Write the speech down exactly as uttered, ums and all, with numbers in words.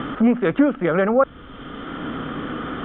มึงเสียชื่อเสียงเลยนะเว้ย